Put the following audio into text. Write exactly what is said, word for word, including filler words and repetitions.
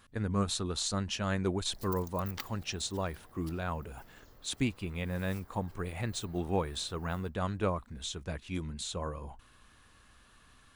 In the merciless sunshine, the whisper of unconscious life grew louder, speaking in an incomprehensible voice around the dumb darkness of that human sorrow.